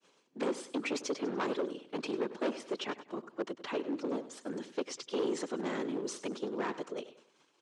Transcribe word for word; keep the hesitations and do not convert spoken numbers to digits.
This interested him mightily, and he replaced the checkbook with the tightened lips and the fixed gaze of a man who was thinking rapidly.